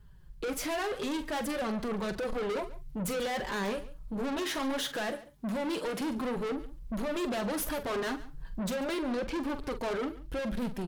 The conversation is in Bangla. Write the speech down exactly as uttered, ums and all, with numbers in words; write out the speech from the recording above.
এছাড়াও এই কাজের অন্তর্গত হল জেলার আয়, ভূমি সংস্কার, ভূমি অধিগ্রহণ, ভূমি ব্যবস্থাপনা, জমির নথিভুক্তকরণ প্রভৃতি।